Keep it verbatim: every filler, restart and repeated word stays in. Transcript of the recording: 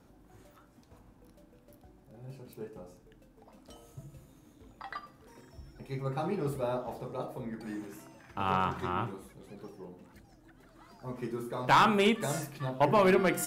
Ja, schaut schlecht aus. Dann kriegt man kein Minus, weil er auf der Plattform geblieben ist. Aha. Das ist nicht okay, du hast ganz, Damit ganz knapp hat man wieder mal gesehen.